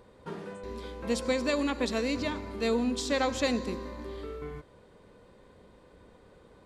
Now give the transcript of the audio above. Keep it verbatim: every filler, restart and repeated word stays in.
Después de una pesadilla de un ser ausente,